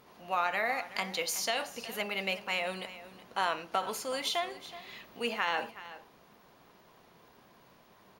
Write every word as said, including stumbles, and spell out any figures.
water and dish soap because I'm going to make my own um, bubble solution. We have